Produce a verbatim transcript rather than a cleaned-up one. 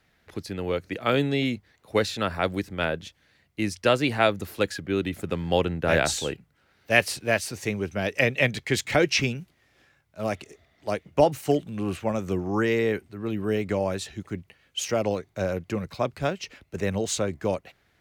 puts in the work. The only question I have with Madge is, does he have the flexibility for the modern day that's, athlete? That's that's the thing with Madge, and and because coaching, like like Bob Fulton was one of the rare, the really rare guys who could straddle uh, doing a club coach, but then also got